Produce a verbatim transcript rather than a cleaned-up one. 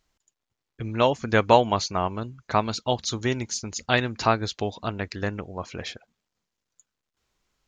Im Laufe der Baumaßnahmen kam es auch zu wenigstens einem Tagesbruch an der Geländeoberfläche.